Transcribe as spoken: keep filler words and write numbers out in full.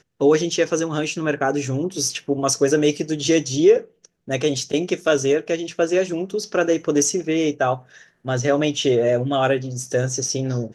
ou a gente ia fazer um rancho no mercado juntos, tipo, umas coisas meio que do dia a dia, né, que a gente tem que fazer, que a gente fazia juntos para daí poder se ver e tal. Mas realmente é uma hora de distância, assim, no,